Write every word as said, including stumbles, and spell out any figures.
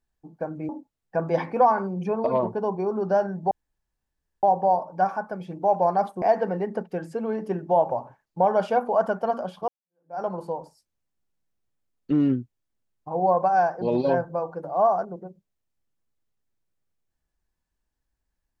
كان بي كان بيحكي له عن جون ويك اه. وكده، وبيقول له ده البعبع ده، حتى مش البعبع نفسه، ادم اللي انت بترسله يقتل البعبع. مره شافه قتل ثلاث اشخاص بقلم رصاص. امم. هو بقى ابنه والله. خاف بقى وكده، اه قال له كده.